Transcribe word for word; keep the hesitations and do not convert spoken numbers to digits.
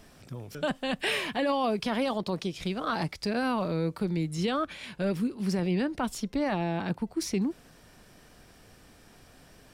Non, en fait. Alors, carrière en tant qu'écrivain, acteur, euh, comédien, euh, vous, vous avez même participé à, à Coucou, c'est nous ?